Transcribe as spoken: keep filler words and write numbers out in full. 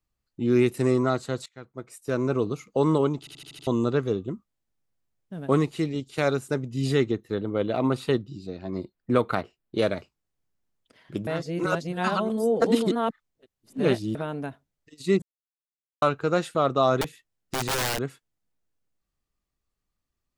Yu yeteneğini açığa çıkartmak isteyenler olur. Onunla on iki onlara verelim. Evet. on iki ile iki arasında bir D J getirelim böyle ama şey D J hani lokal, yerel. Bir de Ve onu, onu ne yap? İşte bende. D J arkadaş vardı Arif. D J Arif.